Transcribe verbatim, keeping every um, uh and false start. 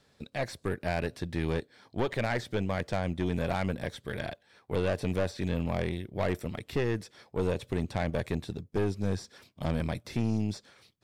an expert at it to do it. What can I spend my time doing that I'm an expert at? Whether that's investing in my wife and my kids, whether that's putting time back into the business um, and my teams.